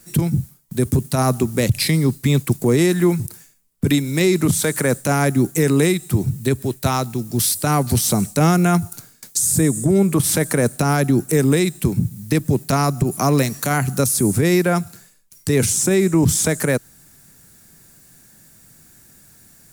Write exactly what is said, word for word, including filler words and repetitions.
deputado Betinho Pinto Coelho, primeiro secretário eleito, deputado Gustavo Santana, segundo secretário eleito, deputado Alencar da Silveira, terceiro secretário